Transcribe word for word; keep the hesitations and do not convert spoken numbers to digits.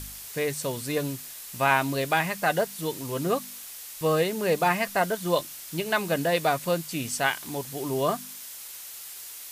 phê sầu riêng và mười ba héc ta đất ruộng lúa nước. Với mười ba héc ta đất ruộng, những năm gần đây bà Phơn chỉ xạ một vụ lúa.